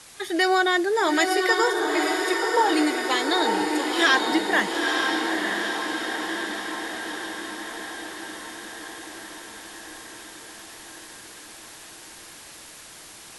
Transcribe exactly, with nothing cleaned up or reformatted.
Acho demorado não, mas fica gostoso, fica tipo um bolinho de banana, só que rápido e prático.